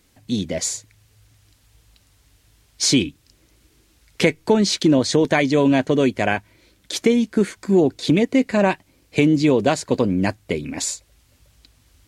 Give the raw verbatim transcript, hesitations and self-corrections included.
いいです。C、結婚式の招待状が届いたら、着ていく服を決めてから返事を出すことになっています。